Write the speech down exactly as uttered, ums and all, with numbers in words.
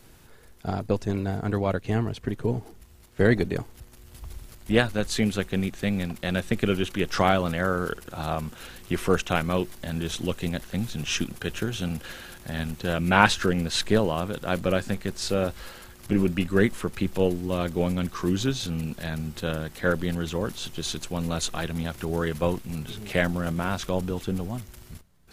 uh, built-in uh, underwater cameras. Pretty cool. Very good deal. Yeah, that seems like a neat thing, and, and I think it'll just be a trial and error um, your first time out, and just looking at things and shooting pictures and and uh, mastering the skill of it. I, but I think it's uh, it would be great for people uh, going on cruises and and uh, Caribbean resorts. Just it's one less item you have to worry about, and mm-hmm. camera and mask all built into one.